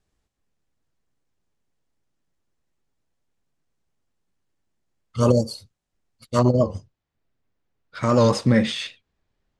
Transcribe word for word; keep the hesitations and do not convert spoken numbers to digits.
خلاص. خلاص. خلاص ماشي.